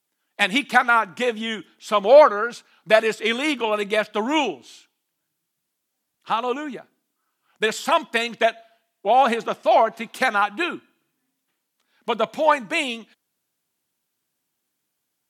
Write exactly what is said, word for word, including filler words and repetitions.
And he cannot give you some orders that is illegal and against the rules. Hallelujah. There's some things that, well, his authority cannot do. But the point being,